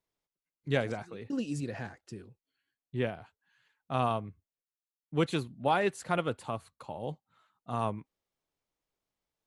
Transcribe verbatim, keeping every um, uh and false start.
Yeah, exactly. It's really easy to hack too. Yeah. Um, which is why it's kind of a tough call. Um,